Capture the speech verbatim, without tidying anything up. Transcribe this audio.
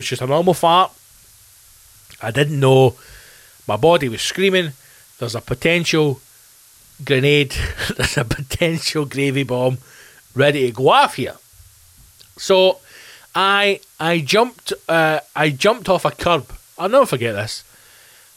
It's just a normal fart. I didn't know. My body was screaming. There's a potential grenade. There's a potential gravy bomb ready to go off here. So I I jumped uh, I jumped off a curb. I'll never forget this.